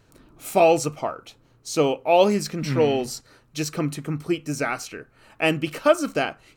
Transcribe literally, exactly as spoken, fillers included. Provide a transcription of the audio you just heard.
falls apart. So all his controls mm. just come to complete disaster. And because of that,